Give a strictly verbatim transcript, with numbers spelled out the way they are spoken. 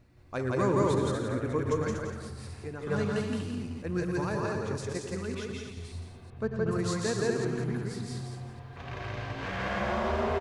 I arose to start to devote trifles in a high key and with violent gesticulations, but the noise steadily increased.